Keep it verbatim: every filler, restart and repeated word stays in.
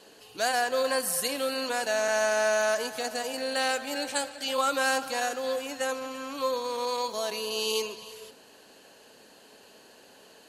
ما ننزل الملائكة إلا بالحق وما كانوا إذا منظرين